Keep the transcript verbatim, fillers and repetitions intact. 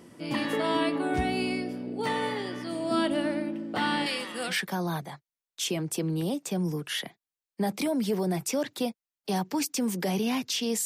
Шоколада. Чем темнее, тем лучше. Натрем его на терке и опустим в горячие